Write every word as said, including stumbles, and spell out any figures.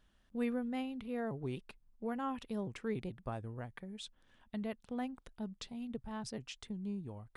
We remained here a week, were not ill-treated by the wreckers, and at length obtained a passage to New York.